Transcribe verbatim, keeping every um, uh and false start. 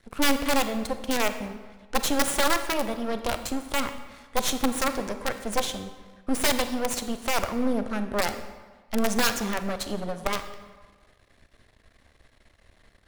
The queen petted and took care of him, but she was so afraid that he would get too fat that she consulted the court physician, who said that he was to be fed only upon bread, and was not to have much even of that.